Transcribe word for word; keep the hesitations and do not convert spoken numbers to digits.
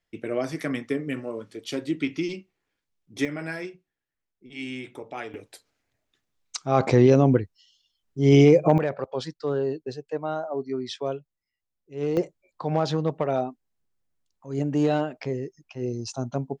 Y, pero básicamente me muevo entre ChatGPT, Gemini y Copilot. Ah, qué bien, hombre. Y, hombre, a propósito de, de ese tema audiovisual, eh, ¿cómo hace uno para hoy en día que, que están tan